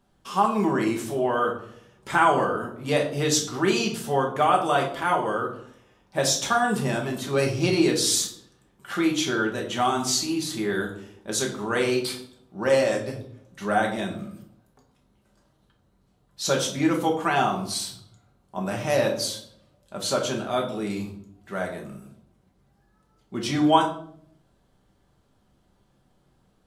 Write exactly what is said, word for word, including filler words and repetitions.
hungry for power, yet his greed for godlike power has turned him into a hideous creature that John sees here as a great red dragon. Such beautiful crowns on the heads of such an ugly dragon. Would you want